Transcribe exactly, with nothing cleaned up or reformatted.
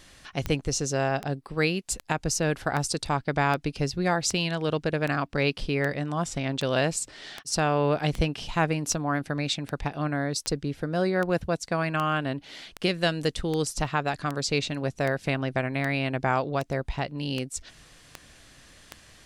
I think this is a, a great episode for us to talk about because we are seeing a little bit of an outbreak here in Los Angeles. So I think having some more information for pet owners to be familiar with what's going on and give them the tools to have that conversation with their family veterinarian about what their pet needs.